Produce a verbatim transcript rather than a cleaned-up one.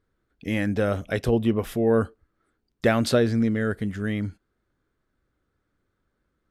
And uh, I told you before, downsizing the American dream.